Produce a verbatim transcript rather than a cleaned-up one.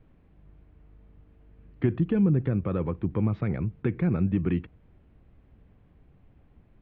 Ketika menekan pada waktu pemasangan, tekanan diberi